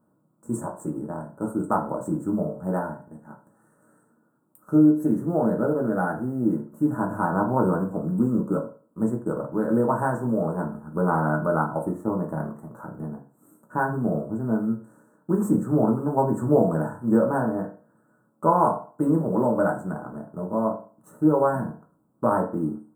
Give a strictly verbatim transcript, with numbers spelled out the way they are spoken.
ที่ฉับสีได้ก็คือต่ำกว่าสี่ชั่วโมงให้ได้นะครับคือสี่ชั่วโมงเนี่ยก็จะเป็นเวลาที่ที่ท้าทายมากเพราะปัจจุบันนี้ผมวิ่งอยู่เกือบไม่ใช่เกือบแบบเรียกว่าห้าชั่วโมงแล้วกันเวลาเวลา official ในการแข่งขันเนี่ยนะห้าชั่วโมงเพราะฉะนั้นวิ่งสี่ชั่วโมงนี่มันต้องรอเป็นชั่วโมงเลยนะเยอะมากเนี่ยก็ปีนี้ผมก็ลงไปหลายสนามเนี่ยแล้วก็เชื่อว่าปลายปี